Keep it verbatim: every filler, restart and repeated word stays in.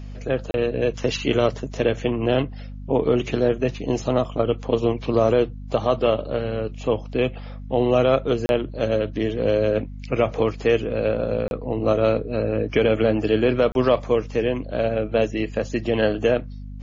Təşkilatı tərəfindən o ölkələrdəki insan haqları pozuntuları daha da e, çoxdur. Onlara özəl e, bir e, raporter e, onlara e, görevlendirilir və bu raporterin e, vəzifəsi genəldə